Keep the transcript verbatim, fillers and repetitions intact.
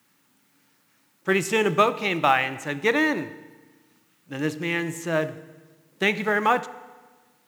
Pretty soon a boat came by and said, "Get in." Then this man said, "Thank you very much.